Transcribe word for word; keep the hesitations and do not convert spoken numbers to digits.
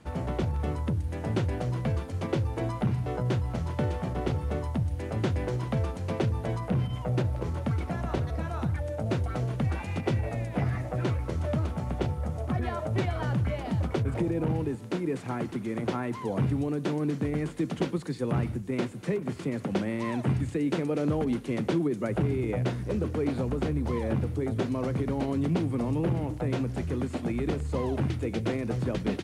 Get it on this beat is hype, you're getting hyper. You wanna join the dance, tip troopers cause you like to dance. So take this chance, my man. You say you can, but I know you can't do it right here. In the place I was anywhere, the place with my record on. You're moving on along, thing meticulously, it is so. Take advantage of it.